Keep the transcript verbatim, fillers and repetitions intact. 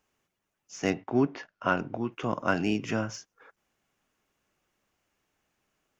Se gut' al guto aliĝas,